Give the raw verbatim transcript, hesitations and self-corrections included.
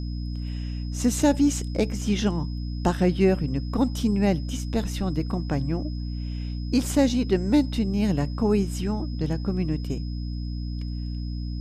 Ce service exigeant par ailleurs une continuelle dispersion des compagnons, il s'agit de maintenir la cohésion de la communauté.